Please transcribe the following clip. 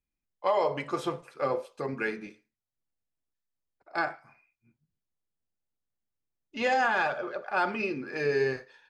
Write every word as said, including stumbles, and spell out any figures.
Oh, because of, of Tom Brady. Uh, yeah, I mean, uh,